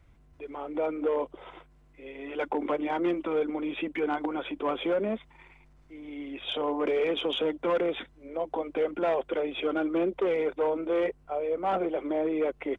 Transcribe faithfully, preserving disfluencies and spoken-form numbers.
demandando eh, el acompañamiento del municipio en algunas situaciones, y sobre esos sectores no contemplados tradicionalmente es donde, además de las medidas que